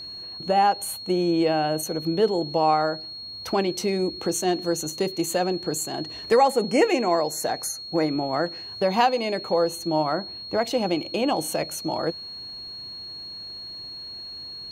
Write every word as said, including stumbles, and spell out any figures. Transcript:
That's the uh, sort of middle bar, twenty-two percent versus fifty-seven percent. They're also giving oral sex way more. They're having intercourse more. They're actually having anal sex more.